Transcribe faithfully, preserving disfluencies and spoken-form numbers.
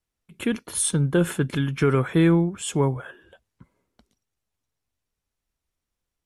Tikkelt tessendaf-d leǧruḥ-iw s wawal.